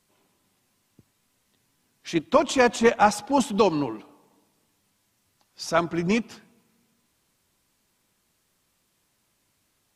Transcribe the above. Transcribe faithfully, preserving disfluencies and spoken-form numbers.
Și tot ceea ce a spus Domnul s-a împlinit